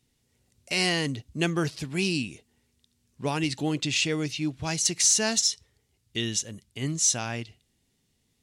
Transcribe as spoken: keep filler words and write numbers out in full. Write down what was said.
And number three, Ronnie's going to share with you why success is an inside